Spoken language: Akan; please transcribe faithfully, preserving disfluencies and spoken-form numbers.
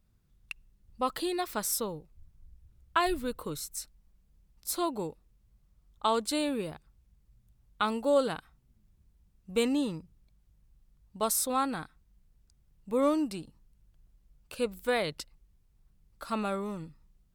Burkina Faso, Ivory Coast, Togo, Algeria, Angola, Benin, Botswana, Burundi, Cape Verde, Cameroon.